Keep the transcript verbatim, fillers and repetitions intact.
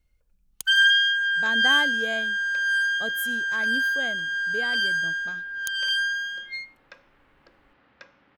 Banda aliye oti anyifuem be aliye dokpa.